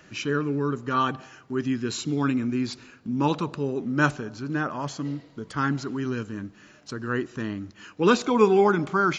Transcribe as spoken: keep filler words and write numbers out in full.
share the Word of God with you this morning in these multiple methods. Isn't that awesome? The times that we live in. It's a great thing. Well, let's go to the Lord in prayer.